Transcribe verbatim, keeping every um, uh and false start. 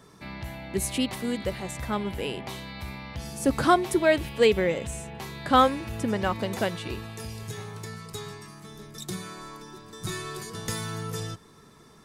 the street food that has come of age. So come to where the flavor is. Come to Manokan Country.